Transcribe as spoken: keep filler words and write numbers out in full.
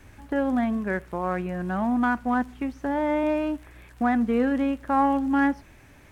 to linger, for you know not what you say. When duty calls my